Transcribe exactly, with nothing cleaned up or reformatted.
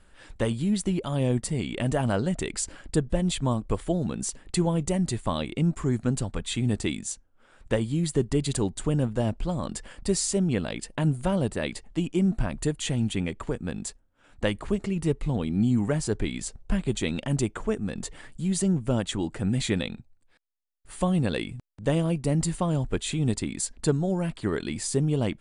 They use the I O T and analytics to benchmark performance to identify improvement opportunities. They use the digital twin of their plant to simulate and validate the impact of changing equipment. They quickly deploy new recipes, packaging, and equipment using virtual commissioning. Finally, they identify opportunities to more accurately simulate